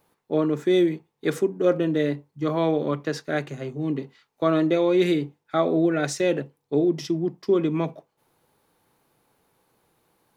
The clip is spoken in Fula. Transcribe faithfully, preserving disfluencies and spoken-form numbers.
o no feewi e fuɗɗorde nde Jehova o teskaki hay hunde kono nde o yehi ha o wula seeɗa o udditi wuttoli makko